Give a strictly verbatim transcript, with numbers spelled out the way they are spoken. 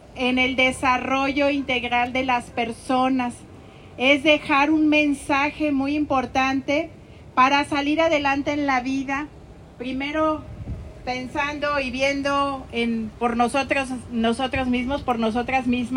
en el desarrollo integral de las personas. Es dejar un mensaje muy importante para salir adelante en la vida. Primero pensando y viendo en, por nosotros, nosotros mismos, por nosotras mismas.